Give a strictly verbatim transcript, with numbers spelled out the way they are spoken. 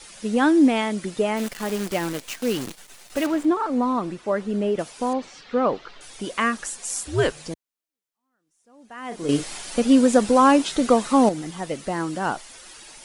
The young man began cutting down a tree, but it was not long before he made a false stroke. The axe slipped and so badly that he was obliged to go home and have it bound up.